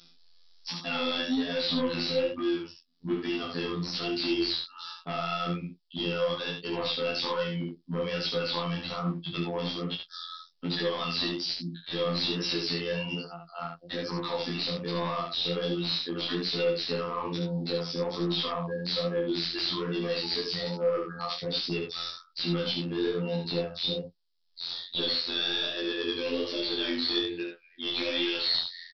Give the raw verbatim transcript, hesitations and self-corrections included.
Uh, yeah, so like I said, with with being up here in the twenties, um, you know, in, in my spare time, when we had spare time in camp, the boys would would go out and see go and see the city and uh, go for a coffee, something like that. So it was it was good to, to get around and get a feel for the surroundings. And it was it's a really amazing city and a really nice place to to mention the video and yeah. So just uh, a bit of a lot of thanks. You joining us